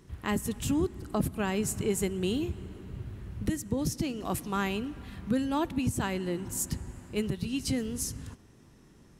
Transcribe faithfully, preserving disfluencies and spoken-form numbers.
As the truth of Christ is in me, this boasting of mine will not be silenced in the regions